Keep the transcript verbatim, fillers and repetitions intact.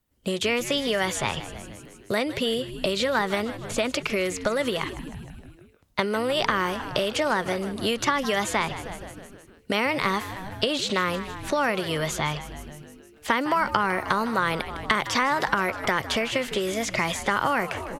New Jersey, U S A. Lynn P., age eleven, Santa Cruz, Bolivia. Emily I., age eleven, Utah, U S A. Marin F., age nine, Florida, U S A. Find more art online at child art dot church of jesus christ dot org.